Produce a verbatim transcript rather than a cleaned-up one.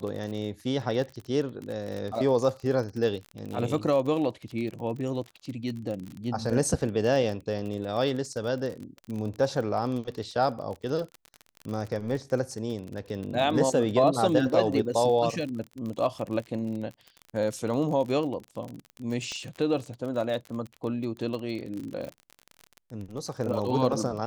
يعني في حاجات كتير آه، في على وظائف كتير هتتلغي على يعني، فكرة هو بيغلط كتير، هو بيغلط كتير جدا عشان جدا. لسه في البداية. انت يعني الاي لسه بادئ منتشر لعامة الشعب او كده، ما كملش ثلاث سنين، لكن نعم، هو لسه هو بيجمع اصلا من داتا بدري، بس وبيتطور. انتشر مت- متأخر، لكن آه، في العموم هو بيغلط، فمش هتقدر تعتمد عليه اعتماد كلي وتلغي ال- النسخ الموجودة الادوار. مثلا